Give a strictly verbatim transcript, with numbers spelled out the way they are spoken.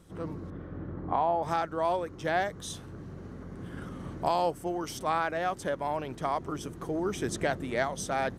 All hydraulic jacks. All four slide outs have awning toppers, of course. It's got the outside